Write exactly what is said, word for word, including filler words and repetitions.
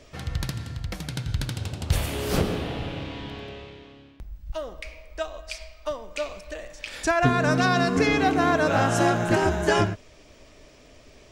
Ta-da-da-da-da-da-da-da-da.